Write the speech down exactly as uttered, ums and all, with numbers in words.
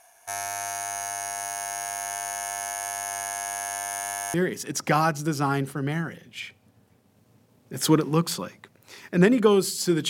Serious. It's God's design for marriage. That's what it looks like. And then he goes to the